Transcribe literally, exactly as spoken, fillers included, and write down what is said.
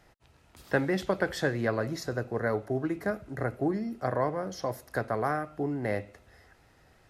També es pot accedir a la llista de correu pública recull arroba softcatalà punt net.